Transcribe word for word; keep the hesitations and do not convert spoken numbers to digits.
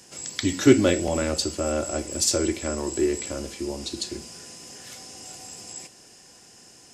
You could make one out of a, a soda can or a beer can if you wanted to.